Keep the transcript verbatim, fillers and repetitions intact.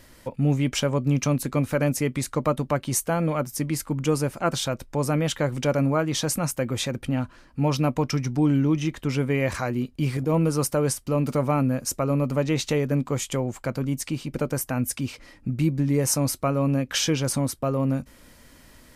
Mówi przewodniczący Konferencji Episkopatu Pakistanu arcybiskup Joseph Arshad po zamieszkach w Jaranwali szesnastego sierpnia. Można poczuć ból ludzi, którzy wyjechali. Ich domy zostały splądrowane, spalono dwadzieścia jeden kościołów katolickich i protestanckich. Biblie są spalone, krzyże są spalone.